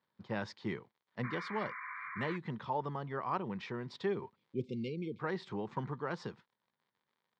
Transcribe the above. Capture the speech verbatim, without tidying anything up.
CastQ. And guess what? Now you can call them on your auto insurance too with the Name Your Price tool from Progressive.